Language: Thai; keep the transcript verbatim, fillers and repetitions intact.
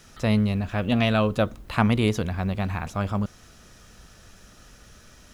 ใจเย็นๆนะครับยังไงเราจะทำให้ดีที่สุดนะครับในการหาสร้อยข้อมือ